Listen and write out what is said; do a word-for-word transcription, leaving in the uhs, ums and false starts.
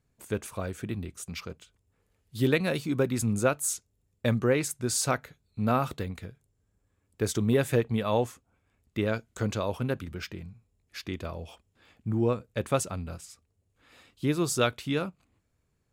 wird frei für den nächsten Schritt. Je länger ich über diesen Satz Embrace the Suck nachdenke, desto mehr fällt mir auf, der könnte auch in der Bibel stehen. Steht da auch. Nur etwas anders. Jesus sagt hier,